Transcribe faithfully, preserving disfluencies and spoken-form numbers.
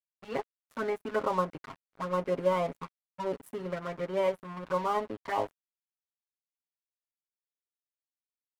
son estilos románticos, la mayoría de ellas. Sí, la mayoría de ellas son muy románticas.